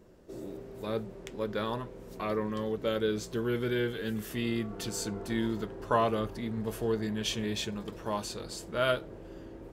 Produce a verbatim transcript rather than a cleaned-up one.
Lead, lead down? I don't know what that is. Derivative and feed to subdue the product even before the initiation of the process. That